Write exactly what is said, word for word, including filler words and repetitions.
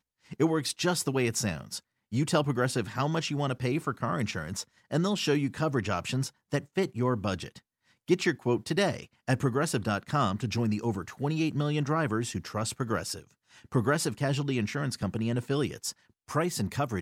It works just the way it sounds. You tell Progressive how much you want to pay for car insurance, and they'll show you coverage options that fit your budget. Get your quote today at Progressive dot com to join the over twenty-eight million drivers who trust Progressive. Progressive Casualty Insurance Company and Affiliates. Price and coverage.